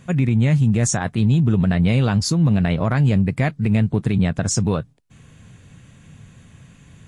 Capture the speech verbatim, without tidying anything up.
Dirinya hingga saat ini belum menanyai langsung mengenai orang yang dekat dengan putrinya tersebut.